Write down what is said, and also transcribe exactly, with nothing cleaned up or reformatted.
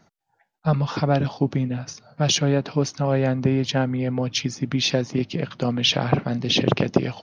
اما خبر خوب این است و شاید حسن آیندهی جمعی ما چیزی بیش از یک اقدام شهروند شرکتی خوب